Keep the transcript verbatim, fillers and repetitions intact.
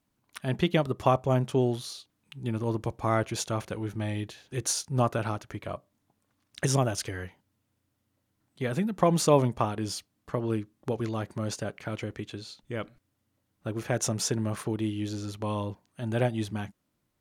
And picking up the pipeline tools, you know, all the proprietary stuff that we've made, it's not that hard to pick up. It's not that scary. Yeah, I think the problem-solving part is probably what we like most at Cadre Pictures. Yep. Like we've had some Cinema four D users as well, and they don't use Mac.